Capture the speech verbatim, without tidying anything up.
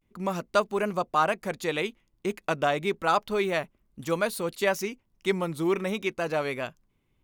ਇੱਕ ਮਹੱਤਵਪੂਰਨ ਵਪਾਰਕ ਖ਼ਰਚੇ ਲਈ ਇੱਕ ਅਦਾਇਗੀ ਪ੍ਰਾਪਤ ਹੋਈ ਹੈ ਜੋ ਮੈਂ ਸੋਚਿਆ ਸੀ ਕਿ ਮਨਜ਼ੂਰ ਨਹੀਂ ਕੀਤਾ ਜਾਵੇਗਾ।